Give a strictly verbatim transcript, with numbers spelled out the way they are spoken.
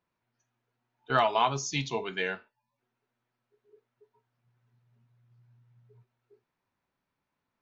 There are a lot of seats over there.